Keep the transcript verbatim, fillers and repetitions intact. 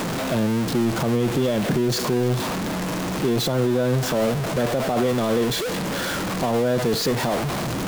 and the community and preschool is one reason for better public knowledge on where to seek help.